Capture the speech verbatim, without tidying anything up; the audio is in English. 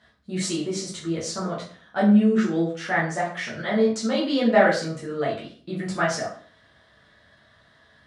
You see, this is to be a somewhat unusual transaction, and it may be embarrassing to the lady, even to myself.